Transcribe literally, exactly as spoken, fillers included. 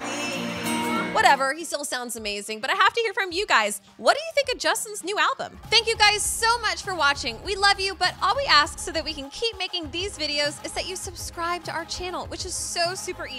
Whatever, he still sounds amazing, but I have to hear from you guys. What do you think of Justin's new album? Thank you guys so much for watching. We love you, but all we ask so that we can keep making these videos is that you subscribe to our channel, which is so super easy.